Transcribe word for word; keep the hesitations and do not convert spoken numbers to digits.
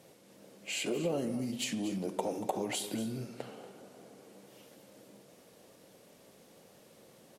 Shall I meet you in the concourse then?